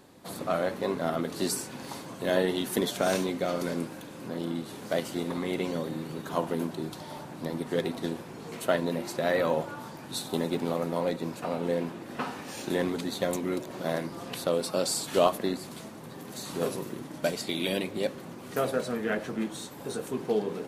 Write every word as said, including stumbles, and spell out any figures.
I reckon um, it's just, you know, you finish training, you're going and you know, you're basically in a meeting or you're recovering to, you know, get ready to train the next day, or just, you know, getting a lot of knowledge and trying to learn learn with this young group. And so it's us draftees, so basically learning, yep. Tell us about some of your attributes as a footballer that